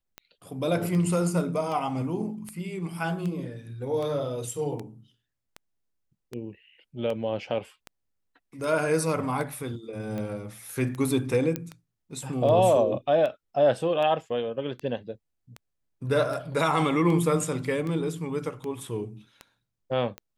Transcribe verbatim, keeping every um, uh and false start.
خد بالك في مسلسل بقى عملوه في محامي اللي هو سولو. قول. لا مش عارف. ده هيظهر معاك في ال- في الجزء الثالث، اسمه اه، سولو. ايا ايا سول، انا عارفه، ايوه الراجل التنح ده. ده ده عملوا له مسلسل كامل اسمه بيتر كول سول. اه